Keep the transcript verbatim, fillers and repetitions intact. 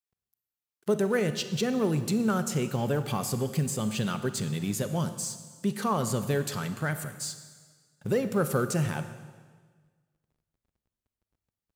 But the rich generally do not take all their possible consumption opportunities at once because of their time preference. They prefer to have